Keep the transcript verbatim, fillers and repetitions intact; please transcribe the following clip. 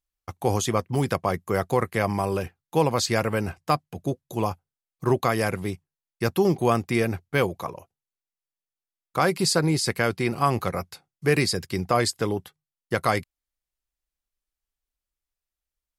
kohosivat muita paikkoja korkeammalle Kolvasjärven Tappukukkula, Rukajärvi ja Tunkuantien Peukalo. Kaikissa niissä käytiin ankarat, verisetkin taistelut ja kaikki